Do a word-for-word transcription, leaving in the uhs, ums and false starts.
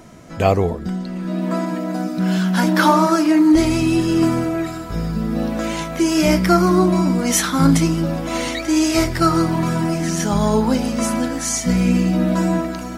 dot org. I call your name. The echo is haunting. The echo is always the same.